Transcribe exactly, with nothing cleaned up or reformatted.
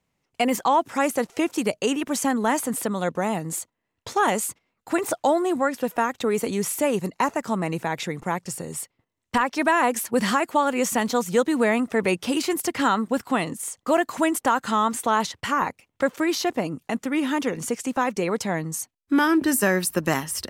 And is all priced at fifty to eighty percent less than similar brands. Plus, Quince only works with factories that use safe and ethical manufacturing practices. Pack your bags with high-quality essentials you'll be wearing for vacations to come with Quince. Go to quince.com slash pack for free shipping and three sixty-five day returns. Mom deserves the best,